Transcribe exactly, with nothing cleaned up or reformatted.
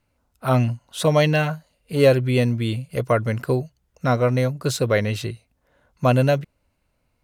आं समायना एयारबीएनबी एपार्टमेन्टखौ नागारनायाव गोसो बायनायसै, मानोना